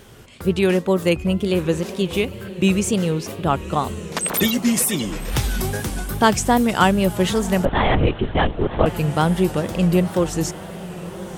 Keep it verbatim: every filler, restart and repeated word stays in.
Video report देखने के लिए विजिट कीजिए B B C news dot com. B B C Pakistan में आर्मी ऑफिशियल्स ने बताया है कि सियालकोट वर्किंग बाउंड्री पर इंडियन फोर्सेस